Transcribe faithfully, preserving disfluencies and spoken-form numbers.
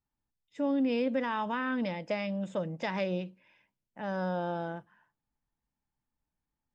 ช่วงนี้เวลาว่างเนี่ยแจงสนใจเอ่อ